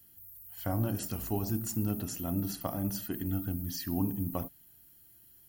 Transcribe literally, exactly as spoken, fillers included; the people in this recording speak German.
Ferner ist er Vorsitzender des Landesvereins für Innere Mission in Bad.